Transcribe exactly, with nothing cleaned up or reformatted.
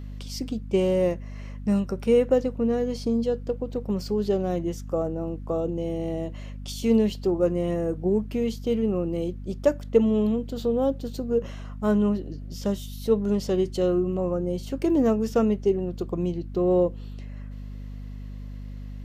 きすぎて、なんか競馬でこの間死んじゃった子とかもそうじゃないですか。なんかね、騎手の人がね、号泣してるのをね、痛くてもうほんとその後すぐ、あの、殺処分されちゃう馬がね、一生懸命慰めてるのとか見ると、